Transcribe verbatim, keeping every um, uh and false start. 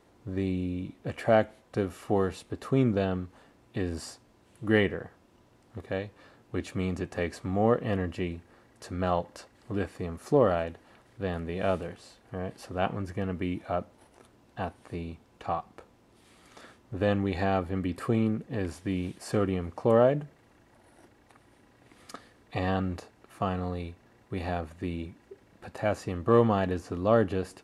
the attractive force between them is greater, okay? Which means it takes more energy to melt lithium fluoride than the others, right? So that one's going to be up at the top. Then we have in between is the sodium chloride, and finally we have the potassium bromide is the largest,